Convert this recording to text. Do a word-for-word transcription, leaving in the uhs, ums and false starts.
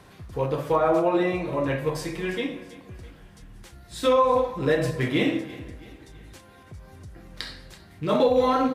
for the firewalling or network security. So let's begin. Number one,